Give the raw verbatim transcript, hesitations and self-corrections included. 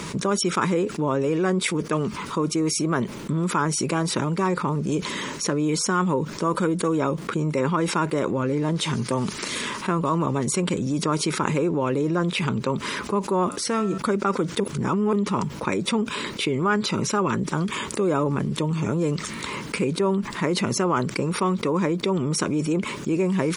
多次發起和你 lunch 活動，號召市民午飯時間上街抗議。十二月三號，多區都有遍地開花嘅和你 lunch 行動。香港網民星期二再次發起和你 lunch 行動，各個商業區包括竹篙灣、觀塘、葵涌、荃灣、長沙灣等都有民眾響應。其中喺長沙灣，警方早喺中午十二點已經喺